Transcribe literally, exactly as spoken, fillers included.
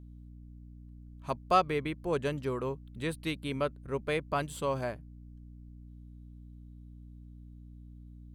ਹੱਪਾ baby ਭੋਜਨ ਜੋੜੋ ਜਿਸ ਦੀ ਕੀਮਤ ਰੁਪਏ ਪੰਜ ਸੌ ਹੈ।